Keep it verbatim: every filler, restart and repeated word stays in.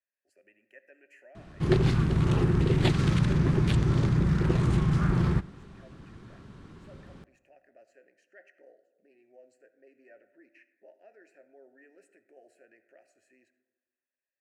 I mean, get them to try. Some companies talk about setting stretch goals, meaning ones that may be out of reach, while others have more realistic goal-setting processes